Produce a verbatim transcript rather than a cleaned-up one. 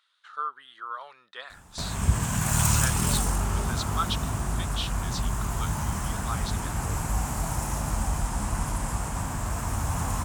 hurry your own deaths. He said this with as much conviction as he could, realizing it